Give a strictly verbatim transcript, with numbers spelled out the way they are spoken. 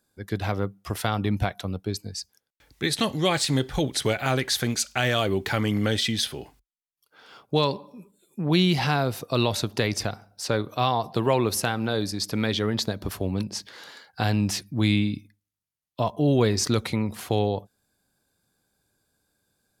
that could have a profound impact on the business. But it's not writing reports where Alex thinks A I will come in most useful. Well, we have a lot of data. So our, the role of Sam Knows is to measure internet performance, and we are always looking for